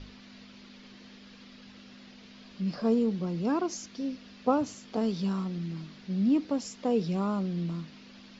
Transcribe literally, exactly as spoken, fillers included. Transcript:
Михаил Боярский. Постоянно, непостоянно.